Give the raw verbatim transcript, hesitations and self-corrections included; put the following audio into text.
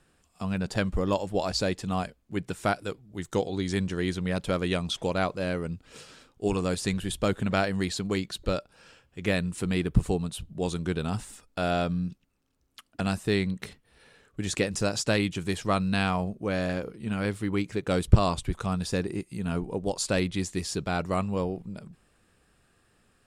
I'm going to temper a lot of what I say tonight with the fact that we've got all these injuries and we had to have a young squad out there and all of those things we've spoken about in recent weeks. But again, for me, the performance wasn't good enough. Um, and I think we're just getting to that stage of this run now where, you know, every week that goes past, we've kind of said, you know, at what stage is this a bad run? Well,